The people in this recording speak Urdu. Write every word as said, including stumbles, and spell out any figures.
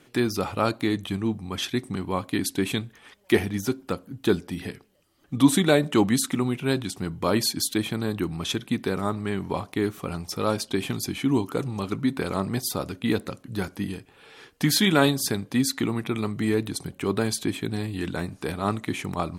زہرا کے جنوب مشرق میں واقع اسٹیشن کہریزک تک چلتی ہے۔ دوسری لائن چوبیس کلومیٹر ہے جس میں بائیس اسٹیشن ہیں جو مشرقی تہران میں واقع فرنگسرا اسٹیشن سے شروع ہو کر مغربی تہران میں صادقیہ تک جاتی ہے۔ تیسری لائن سینتیس کلومیٹر لمبی ہے جس میں چودہ اسٹیشن ہیں۔ یہ لائن تہران کے شمال